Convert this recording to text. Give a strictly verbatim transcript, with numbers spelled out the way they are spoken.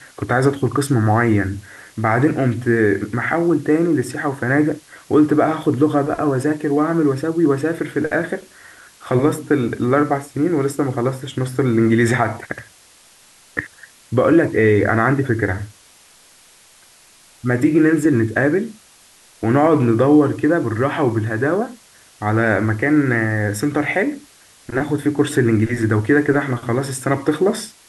كنت عايز ادخل قسم معين. بعدين قمت محول تاني لسياحة وفنادق، وقلت بقى هاخد لغة بقى واذاكر واعمل واسوي واسافر. في الاخر خلصت ال- الاربع سنين ولسه ما خلصتش نص الانجليزي حتى. بقول لك ايه، انا عندي فكرة. ما تيجي ننزل نتقابل ونقعد ندور كده بالراحة وبالهداوة على مكان آه، سنتر حلو، ناخد فيه كورس الانجليزي ده، وكده كده احنا خلاص السنة بتخلص.